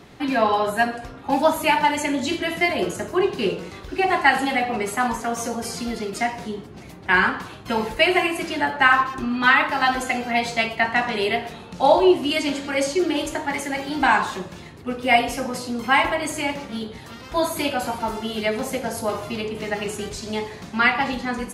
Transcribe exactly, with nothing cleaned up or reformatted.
Maravilhosa, com você aparecendo de preferência. Por quê? Porque a Tatazinha vai começar a mostrar o seu rostinho, gente, aqui, tá? Então, fez a receitinha da Tá, marca lá no Instagram com a hashtag Tata Pereira ou envia, gente, por este e-mail que está aparecendo aqui embaixo. Porque aí seu rostinho vai aparecer aqui. Você com a sua família, você com a sua filha que fez a receitinha, marca a gente nas redes